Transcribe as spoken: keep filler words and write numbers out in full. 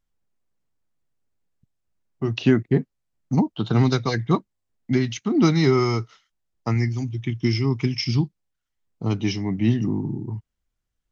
Ok, ok. Non, totalement d'accord avec toi. Mais tu peux me donner euh, un exemple de quelques jeux auxquels tu joues? Euh, des jeux mobiles ou...